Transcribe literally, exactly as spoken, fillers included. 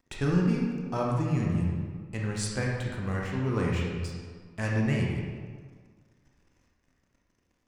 Utility of the Union in respect to commercial relations and a navy.